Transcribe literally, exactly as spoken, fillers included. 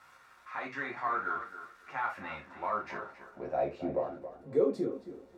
Hydrate harder, caffeinate larger with I Q Bar. Go to